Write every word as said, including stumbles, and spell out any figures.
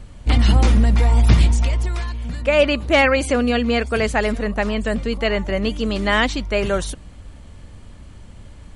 Katy Perry se unió el miércoles al enfrentamiento en Twitter entre Nicki Minaj y Taylor Swift.